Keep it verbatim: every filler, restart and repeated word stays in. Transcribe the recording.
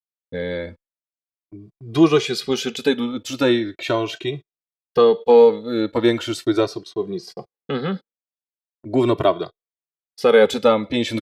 Dużo się słyszy, czytaj, czytaj książki, to po, powiększysz swój zasób słownictwa. Mhm. Gówno prawda. Stary, ja czytam pięćdziesiąt